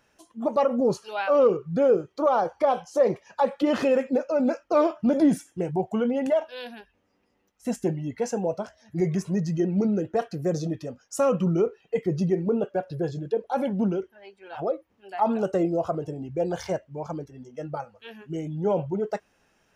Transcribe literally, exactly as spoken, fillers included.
Bargos un deux trois quatre cinq ak kii xëy rek ne un ne un ne dix mais bokku leen yéen ñaar système yi kese moo tax nga gis ni jigéen mën na perte virginité am sans douleur et que jigéen mën na perte virginité am avec douleur ah way am na tey ñoo xamante ne nii benn xeet boo xamante ne nii ngeen baal ma mais ñoom bu ñu takk